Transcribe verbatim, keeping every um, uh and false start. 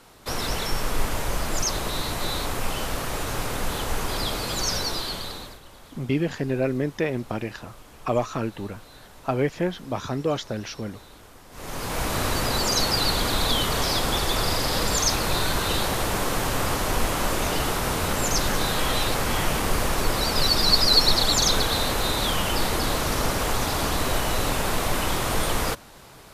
Vive generalmente en pareja, a baja altura, a veces bajando hasta el suelo.